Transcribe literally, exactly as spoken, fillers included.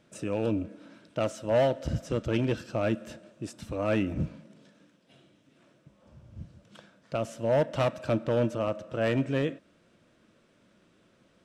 Das Wort zur Dringlichkeit ist frei. Das Wort hat Kantonsrat Brändle.